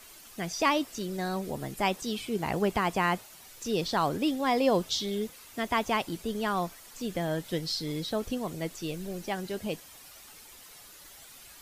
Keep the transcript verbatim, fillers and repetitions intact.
那下一集呢，我们再继续来为大家介绍另外六支，那大家一定要记得准时收听我们的节目，这样就可以